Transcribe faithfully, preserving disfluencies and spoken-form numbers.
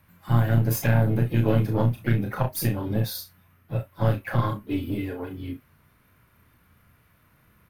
I understand that you're going to want to bring the cops in on this, but I can't be here when you...